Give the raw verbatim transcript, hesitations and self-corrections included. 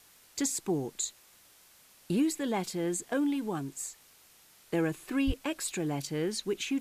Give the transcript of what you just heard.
To sport. Use the letters only once. There are three extra letters which you